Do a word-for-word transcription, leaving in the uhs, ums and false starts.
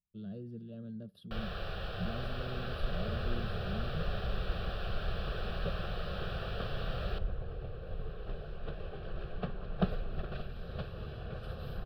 اللي عايز اللي يعمل نفسه اللي عايز اللي يعمل نفسه عربية.